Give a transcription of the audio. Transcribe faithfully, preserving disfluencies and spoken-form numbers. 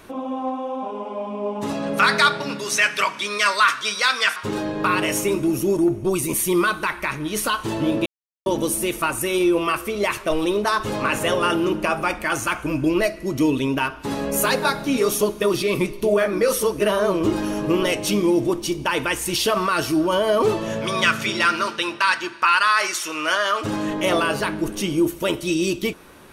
Vagabundos é droguinha, largue a minha... Parecendo os urubus em cima da carniça. Ninguém mandou você fazer uma filha tão linda, mas ela nunca vai casar com um boneco de Olinda. Saiba que eu sou teu genro e tu é meu sogrão. Um netinho eu vou te dar e vai se chamar João. Minha filha não tem idade para isso não. Ela já curtiu o funk e que...